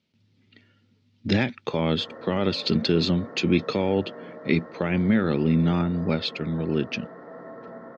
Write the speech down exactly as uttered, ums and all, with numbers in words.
That caused Protestantism to be called a primarily non-Western religion.